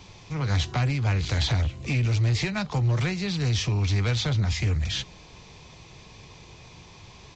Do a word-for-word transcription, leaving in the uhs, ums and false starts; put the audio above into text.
Gaspar y Baltasar, y los menciona como reyes de sus diversas naciones.